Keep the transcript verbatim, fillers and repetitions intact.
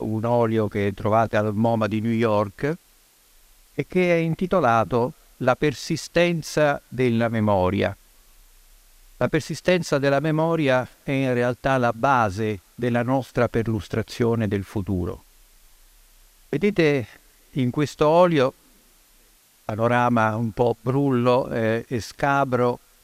un olio che trovate al MoMA di New York e che è intitolato La persistenza della memoria. La persistenza della memoria è in realtà la base della nostra perlustrazione del futuro. Vedete in questo olio, panorama un po' brullo eh, e scabro